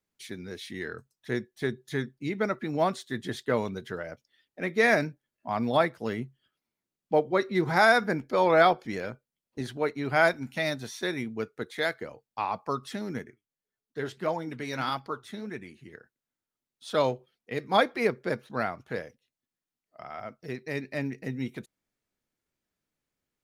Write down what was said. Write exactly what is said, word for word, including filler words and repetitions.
this year to, to, to, even if he wants to just go in the draft. And again, unlikely, but what you have in Philadelphia is what you had in Kansas City with Pacheco, opportunity. There's going to be an opportunity here. So it might be a fifth round pick. Uh, it, and, and, and you could